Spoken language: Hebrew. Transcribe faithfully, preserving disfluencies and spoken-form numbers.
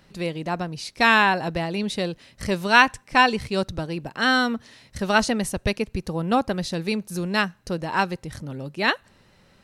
וירידה במשקל, הבעלים של חברת קל לחיות בריא בעם, חברה שמספקת פתרונות המשלבים תזונה, תודעה וטכנולוגיה.